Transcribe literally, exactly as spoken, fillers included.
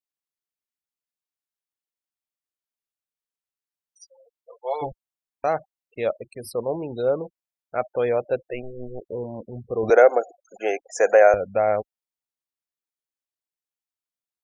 Bom, tá? Que, que se eu não me engano, a Toyota tem um, um, um programa de, que você dá, dá